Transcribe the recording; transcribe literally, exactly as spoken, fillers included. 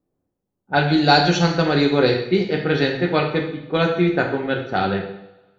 Al villaggio Santa Maria Goretti è presente qualche piccola attività commerciale.